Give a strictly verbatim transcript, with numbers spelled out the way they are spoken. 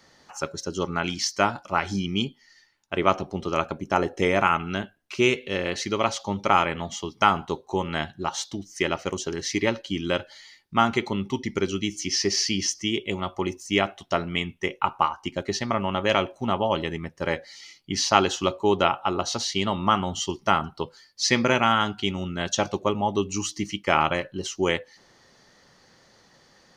questa giornalista Rahimi, arrivata appunto dalla capitale Teheran, che eh, si dovrà scontrare non soltanto con l'astuzia e la ferocia del serial killer, ma anche con tutti i pregiudizi sessisti e una polizia totalmente apatica, che sembra non avere alcuna voglia di mettere il sale sulla coda all'assassino, ma non soltanto. Sembrerà anche in un certo qual modo giustificare le sue